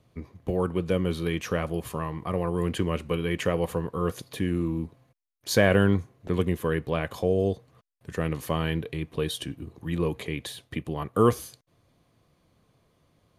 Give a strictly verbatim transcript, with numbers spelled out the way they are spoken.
board with them as they travel from, I don't want to ruin too much, but they travel from Earth to Saturn. They're looking for a black hole. They're trying to find a place to relocate people on Earth.